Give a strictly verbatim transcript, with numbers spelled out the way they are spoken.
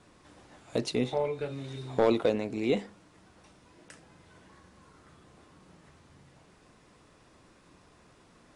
अच्छा, होल करने के लिए होल करने के लिए